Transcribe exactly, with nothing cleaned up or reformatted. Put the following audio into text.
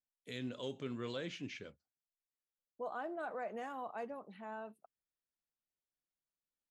in open relationship? Well, I'm not right now. I don't have